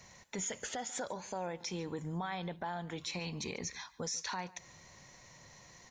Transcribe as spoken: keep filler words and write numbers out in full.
The successor authority with minor boundary changes was titled